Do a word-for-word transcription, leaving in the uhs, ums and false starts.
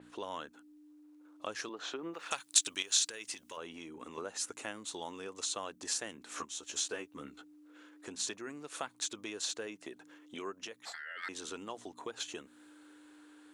Flybe. I shall assume the facts to be as stated by you unless the counsel on the other side dissent from such a statement. Considering the facts to be as stated, your objection is as a novel question.